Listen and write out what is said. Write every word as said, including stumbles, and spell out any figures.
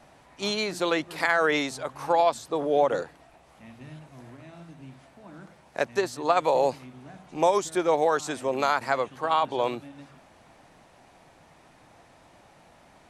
easily carries across the water. At this level, most of the horses will not have a problem